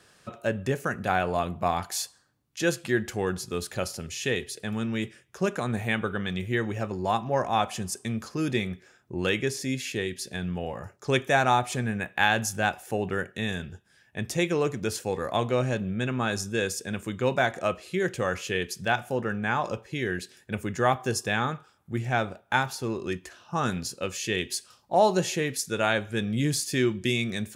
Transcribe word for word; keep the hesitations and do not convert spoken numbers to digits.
a different dialog box just geared towards those custom shapes. And when we click on the hamburger menu here, we have a lot more options, including legacy shapes and more. Click that option and it adds that folder in. And take a look at this folder. I'll go ahead and minimize this. And if we go back up here to our shapes, that folder now appears. And if we drop this down, we have absolutely tons of shapes. All the shapes that I've been used to being in